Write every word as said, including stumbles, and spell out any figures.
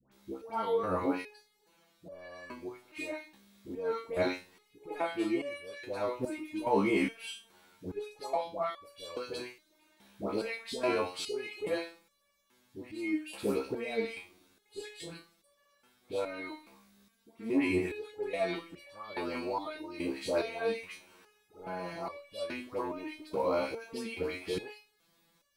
while we're awake. And we, yeah, we don't really, we have to use it to help keep more use with the talkback facility, when the next day of speaker was used for the creation system. So, you needed the creation higher than widely in this day and age, where I would say you probably need to put a speaker into it.